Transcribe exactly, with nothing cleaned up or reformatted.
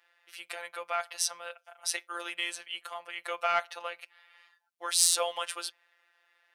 if you kind of go back to some of the, I don't want to say early days of econ, but you go back to like where so much was